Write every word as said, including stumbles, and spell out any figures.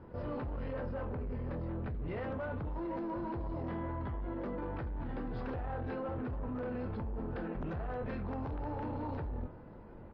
Целуя забыть не могу. Взгляды ловлю на лету, на бегу.